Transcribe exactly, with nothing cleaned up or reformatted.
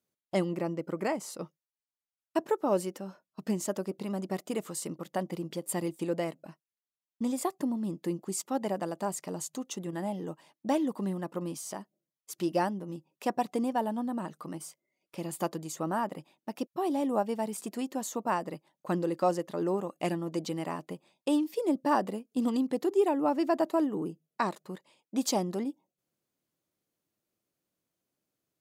È un grande progresso. A proposito, ho pensato che prima di partire fosse importante rimpiazzare il filo d'erba. Nell'esatto momento in cui sfodera dalla tasca l'astuccio di un anello bello come una promessa, spiegandomi che apparteneva alla nonna Malcolmes, che era stato di sua madre, ma che poi lei lo aveva restituito a suo padre quando le cose tra loro erano degenerate, e infine il padre, in un impeto d'ira, lo aveva dato a lui, Arthur, dicendogli